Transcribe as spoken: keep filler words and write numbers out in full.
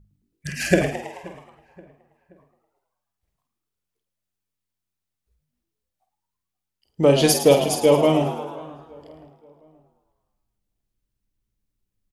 Bah j'espère, j'espère vraiment.